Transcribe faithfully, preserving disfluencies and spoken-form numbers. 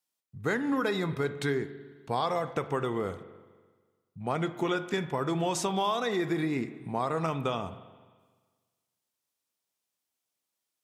வெண்ணுடையும் பெற்று பாராட்டப்படுவர். மனுக்குலத்தின் படுமோசமான எதிரி மரணம்தான்.